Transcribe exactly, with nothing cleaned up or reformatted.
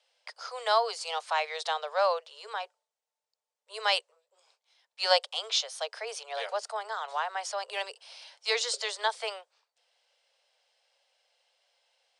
who knows, you know, five years down the road, you might, you might be like anxious like crazy, and you're like, yeah. what's going on? Why am I so, you know what I mean? There's just, there's nothing,